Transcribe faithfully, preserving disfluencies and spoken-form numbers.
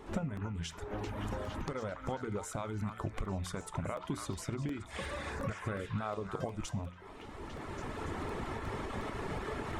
da nego ništa. Prva je pobjeda saveznika u Prvom svjetskom ratu se u Srbiji, dakle narod obično